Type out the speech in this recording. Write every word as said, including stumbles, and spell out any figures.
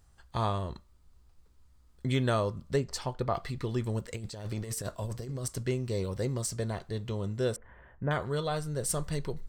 Um, you know, they talked about people leaving with H I V. They said, oh, they must have been gay or they must have been out there doing this, not realizing that some people